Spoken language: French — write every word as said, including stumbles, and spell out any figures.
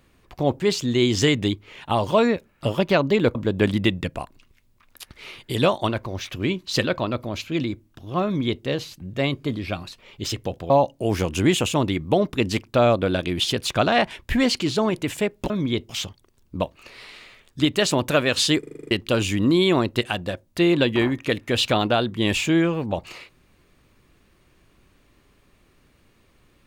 pour qu'on puisse les aider à re- regarder le de l'idée de départ. Et là, on a construit, c'est là qu'on a construit les premiers tests d'intelligence. Et c'est pas pour aujourd'hui, ce sont des bons prédicteurs de la réussite scolaire, puisqu'ils ont été faits premiers pour ça. Bon. Les tests ont traversé les États-Unis, ont été adaptés. Là, il y a eu quelques scandales, bien sûr. Bon.